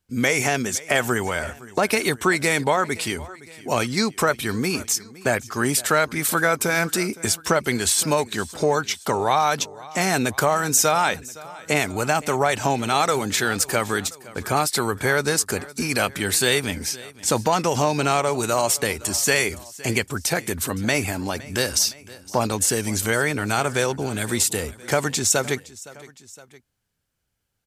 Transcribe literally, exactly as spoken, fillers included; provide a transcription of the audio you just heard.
Mayhem is everywhere, like at your pregame barbecue. While you prep your meats, that grease trap you forgot to empty is prepping to smoke your porch, garage, and the car inside. And without the right home and auto insurance coverage, the cost to repair this could eat up your savings. So bundle home and auto with Allstate to save and get protected from mayhem like this. Bundled savings vary and are not available in every state. Coverage is subject.